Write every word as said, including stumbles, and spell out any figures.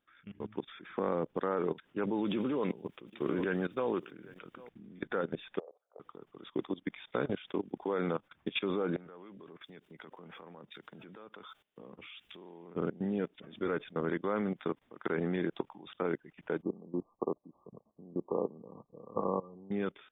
вопрос ФИФА правил. Я был удивлен, вот, я не знал этой детальной ситуации, какая происходит в Узбекистане, что буквально еще за день до выборов нет никакой информации о кандидатах, что нет избирательного регламента, по крайней мере, только в уставе какие-то отдельные буквы прописаны. Детально. Нет